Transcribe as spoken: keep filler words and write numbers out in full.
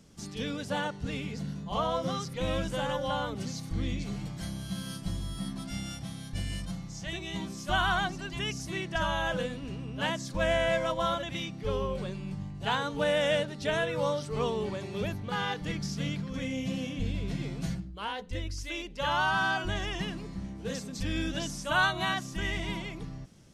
Do as I please, all those girls that I want is free. Singing songs of Dixie, darling, that's where I want to be going. Down where the jelly was rolling with my Dixie queen. My Dixie darling, listen to the song I sing.